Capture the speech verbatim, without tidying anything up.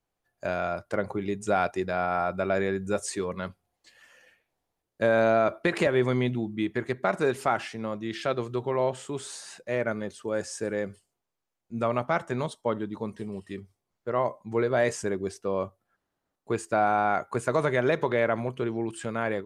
eh, tranquillizzati da, dalla realizzazione. Uh, perché avevo i miei dubbi? Perché parte del fascino di Shadow of the Colossus era nel suo essere, da una parte, non spoglio di contenuti, però voleva essere questo, questa, questa cosa che all'epoca era molto rivoluzionaria,